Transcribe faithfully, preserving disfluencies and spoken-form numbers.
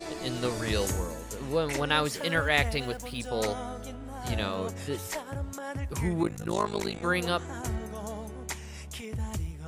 in the real world. When, when I was interacting with people, you know, th- who would normally bring up